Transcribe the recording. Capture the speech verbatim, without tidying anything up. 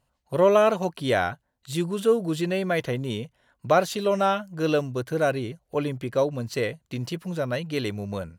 रलार हकीया जिगुजौ गुजिनै मायथाइनि बार्सिल'ना गोलोम बोथोरारि अलिम्पिकआव मोनसे दिन्थिफुंजानाय गेलेमुमोन।